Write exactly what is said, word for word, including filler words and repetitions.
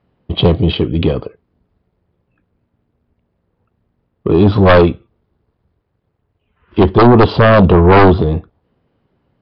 the championship together. But it's like, if they would have signed DeRozan